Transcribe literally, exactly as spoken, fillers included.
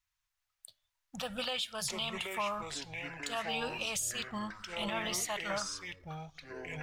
The village was named for W A Seton, an early settler.